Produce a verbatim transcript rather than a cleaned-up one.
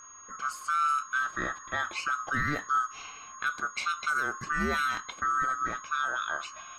to see if it actually works. In particular, P I for your cows.